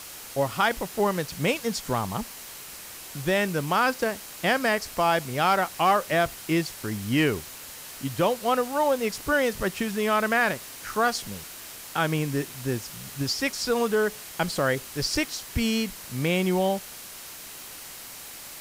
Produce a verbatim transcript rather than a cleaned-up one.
or high-performance maintenance drama, then the Mazda M X five Miata R F is for you. You don't want to ruin the experience by choosing the automatic. Trust me. I mean, the the, the six-cylinder, I'm sorry, the six-speed manual